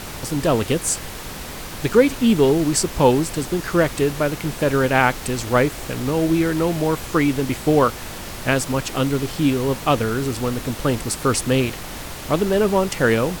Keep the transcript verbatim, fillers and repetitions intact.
some delegates. The great evil, we supposed, has been corrected by the Confederate Act is rife, and though we are no more free than before, as much under the heel of others as when the complaint was first made, are the men of Ontario,